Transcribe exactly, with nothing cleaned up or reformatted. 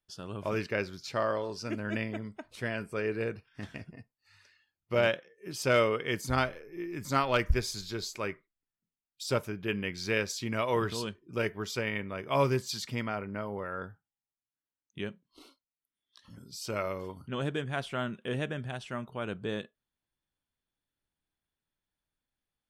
I love all that. These guys with Charles in their name translated. But so it's not it's not like this is just like stuff that didn't exist, you know, or totally. Like we're saying like, oh, this just came out of nowhere. Yep. So no, it had been passed around. It had been passed around quite a bit.